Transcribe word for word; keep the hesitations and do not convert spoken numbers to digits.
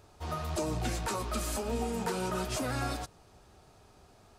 Don't pick up the phone when I try.